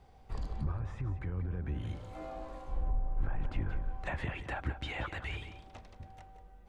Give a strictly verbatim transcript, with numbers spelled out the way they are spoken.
Brassée au cœur de l'abbaye, Val-Dieu, la véritable pierre d'abbaye.